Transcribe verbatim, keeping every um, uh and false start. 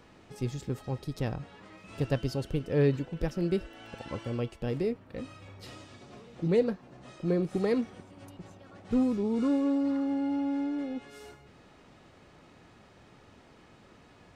C'est juste le Franky qui a, qui a tapé son sprint. Euh, du coup, personne B. On va quand même récupérer B. Okay. Coup même. Coup même, coup même. Touloulou.